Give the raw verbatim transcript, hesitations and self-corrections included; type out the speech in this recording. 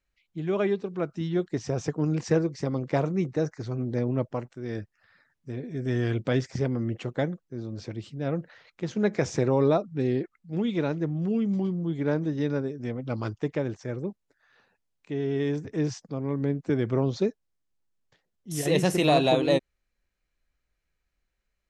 Y luego hay otro platillo que se hace con el cerdo que se llaman carnitas, que son de una parte de, de- del país que se llama Michoacán, que es donde se originaron, que es una cacerola de muy grande, muy, muy, muy grande, llena de, de la manteca del cerdo, que es, es normalmente de bronce, y Sí, ahí esa se sí la, puede la, poner, la-